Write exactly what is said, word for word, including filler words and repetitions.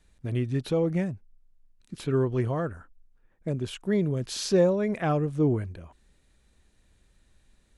Then he did so again, considerably harder, and the screen went sailing out of the window.